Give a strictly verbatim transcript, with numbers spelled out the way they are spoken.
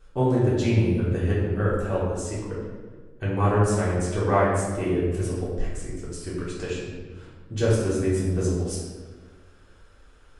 Only the genie of the hidden earth held this secret, and modern science derides the invisible pixies of superstition, just as these invisible